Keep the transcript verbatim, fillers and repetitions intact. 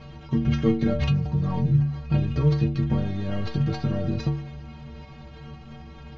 kokybiškų krepšininkų naudai Alytaus ekipoj geriausiai pasirodęs